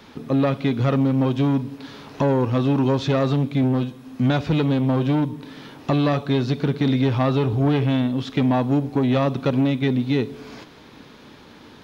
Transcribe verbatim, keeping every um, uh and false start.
अल्लाह के घर में मौजूद और हजूर गौसे आज़म की महफिल में मौजूद अल्लाह के ज़िक्र के लिए हाज़िर हुए हैं, उसके महबूब को याद करने के लिए।